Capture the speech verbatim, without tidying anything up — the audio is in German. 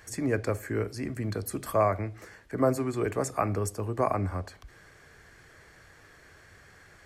prädestiniert dafür, sie im Winter zu tragen, wenn man sowieso etwas anderes darüber anhat.